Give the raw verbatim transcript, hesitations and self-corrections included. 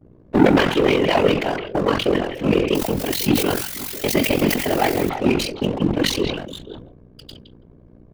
Una màquina hidràulica o màquina de fluid incompressible és aquella que treballa amb fluids incompressibles.